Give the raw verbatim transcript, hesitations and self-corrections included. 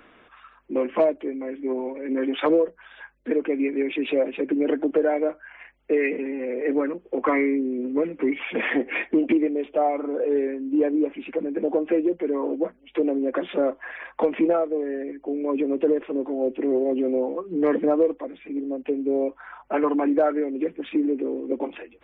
do olfato e máis do, e máis do sabor, pero que a día de hoxe xa, xa teño recuperada, e, e bueno, o cal, bueno, pois impídeme estar eh, día a día físicamente no concello, pero, bueno, estou na miña casa confinado, eh, con un ollo no teléfono, con outro ollo no, no ordenador, para seguir mantendo a normalidade o mellor posible do, do concello.